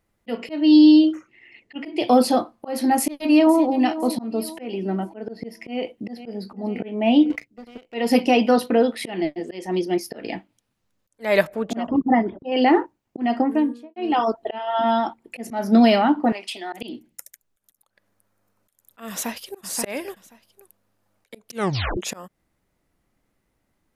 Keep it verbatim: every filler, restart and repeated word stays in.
Creo que vi, creo que te- o, so- o es una serie o, una, o son dos pelis, no me acuerdo si es que después es como un remake, pero sé que hay dos producciones de esa misma historia. La de los Una Pucho. con Franchella, una con Franchella y Mm. la otra que es más nueva con el Chino Darín. Ah, ¿sabes qué? No sé. El Pucho.